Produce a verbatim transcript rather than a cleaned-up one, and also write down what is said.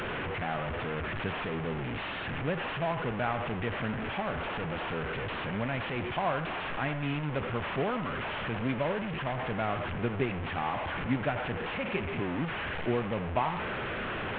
character, to say the least. Let's talk about the different parts of a circus. And when I say parts, I mean the performers, because we've already talked about the big top. You've got the ticket booth, or the box